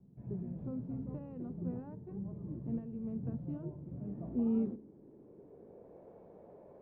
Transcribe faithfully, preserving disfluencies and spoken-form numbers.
Consiste en hospedaje, en alimentación y